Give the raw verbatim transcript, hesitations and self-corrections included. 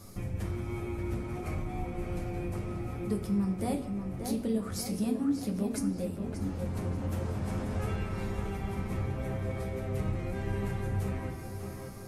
Ντοκιμαντέρ, κύπελλο Χριστουγέννων και Boxing Day.